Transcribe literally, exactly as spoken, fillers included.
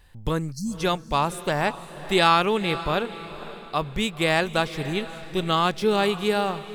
Bungee jump आस्तै त्यार होने पर अबीगैल दा शरीर तनाऽ च आई गेआ।